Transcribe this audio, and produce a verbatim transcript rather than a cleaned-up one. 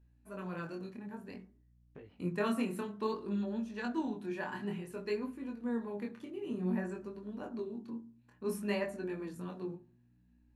da namorada do que na casa dele. Sei. Então, assim, são to- um monte de adultos já, né? Só tem o filho do meu irmão que é pequenininho, o resto é todo mundo adulto. Os netos da minha mãe já são adultos.